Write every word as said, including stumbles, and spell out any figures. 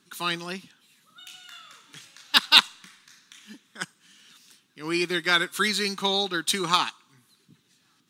finally. You know, we either got it freezing cold or too hot.